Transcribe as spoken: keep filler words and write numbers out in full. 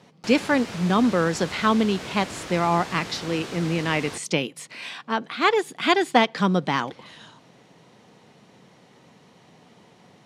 different numbers of how many pets there are actually in the United States. Um, how does how does that come about?